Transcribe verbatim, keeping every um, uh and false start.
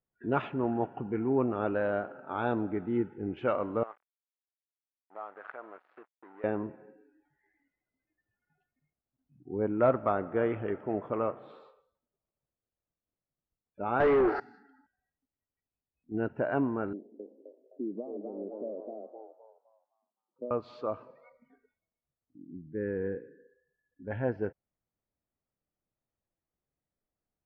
نحن مقبلون على عام جديد إن شاء الله بعد خمس ست أيام، والأربع الجاي هيكون خلاص. فعايز نتأمل في بعض النقاط خاصة بهذا